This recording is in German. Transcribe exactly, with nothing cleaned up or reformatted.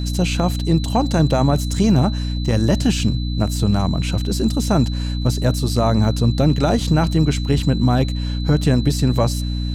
Meisterschaft in Trondheim damals Trainer der lettischen Nationalmannschaft. Ist interessant, was er zu sagen hat. Und dann gleich nach dem Gespräch mit Mike hört ihr ein bisschen was